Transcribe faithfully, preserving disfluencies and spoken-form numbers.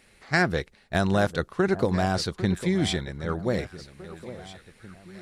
havoc and left a critical mass of confusion in their wake.